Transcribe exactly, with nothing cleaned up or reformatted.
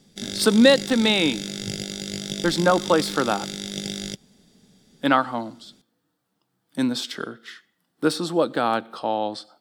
Submit to me. There's no place for that in our homes, in this church. This is what God calls